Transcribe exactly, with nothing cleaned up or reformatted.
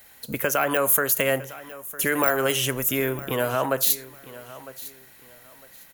because I know firsthand through my relationship with you, you know, how much